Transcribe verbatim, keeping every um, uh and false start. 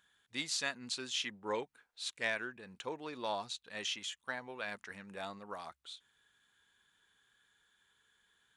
These sentences she broke, scattered, and totally lost as she scrambled after him down the rocks.